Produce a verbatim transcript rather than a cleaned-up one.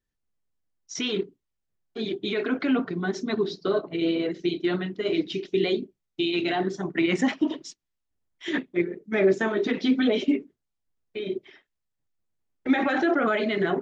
Sí, y, y yo creo que lo que más me gustó, eh, definitivamente el Chick-fil-A, y grandes hamburguesas. Me, me gusta mucho el Chick-fil-A. Y me falta probar In-N-Out,